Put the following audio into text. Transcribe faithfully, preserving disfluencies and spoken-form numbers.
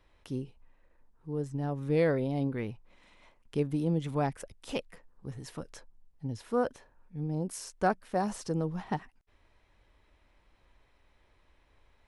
He, who was now very angry, gave the image of wax a kick with his foot, and his foot remained stuck fast in the wax.